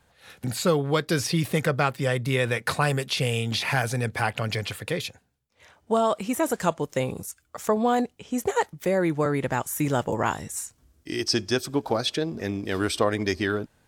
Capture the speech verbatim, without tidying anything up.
And so what does he think about the idea that climate change has an impact on gentrification? Well, he says a couple things. For one, he's not very worried about sea level rise. It's a difficult question, and you know, we're starting to hear it.